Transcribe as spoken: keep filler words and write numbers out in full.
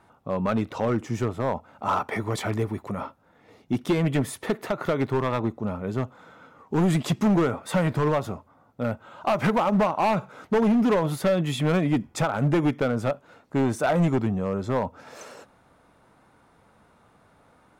어, 많이 덜 주셔서 아 배구가 잘 되고 있구나. 이 게임이 좀 스펙타클하게 돌아가고 있구나. 그래서 오늘 좀 기쁜 거예요. 사연이 덜 와서. 네. 아 배구 안 봐. 아 너무 힘들어. 그래서 사연 주시면 이게 잘 안 되고 있다는 사, 그 사인이거든요. 그래서